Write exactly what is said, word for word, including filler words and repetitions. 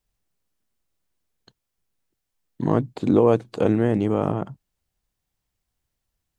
مواد لغة ألماني بقى.